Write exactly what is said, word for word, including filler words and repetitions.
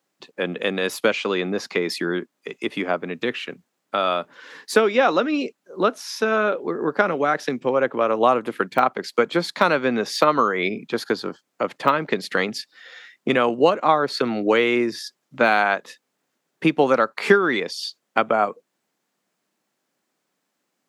and and especially in this case, you're if you have an addiction. Uh, so yeah, let me let's uh, we're, we're kind of waxing poetic about a lot of different topics, but just kind of in the summary, just because of of time constraints, you know, what are some ways that people that are curious about